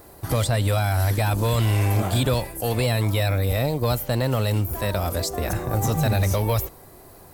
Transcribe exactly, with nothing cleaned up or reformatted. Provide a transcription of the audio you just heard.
Saioa Gabon giro hobean jarri, eh? Goaztenen olentzeroa bestia. Entzutzen ere goaz